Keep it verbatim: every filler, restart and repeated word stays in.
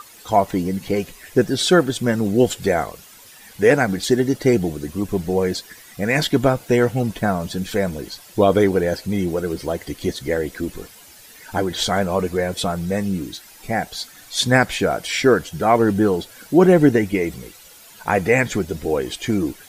coffee, and cake that the servicemen wolfed down. Then I would sit at a table with a group of boys and ask about their hometowns and families, while they would ask me what it was like to kiss Gary Cooper. I would sign autographs on menus, caps, snapshots, shirts, dollar bills, whatever they gave me. I danced with the boys, too,